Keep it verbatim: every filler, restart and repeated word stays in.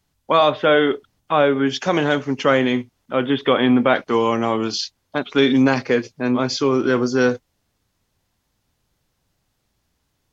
Well, so I was coming home from training. I just got in the back door and I was absolutely knackered. And I saw that there was a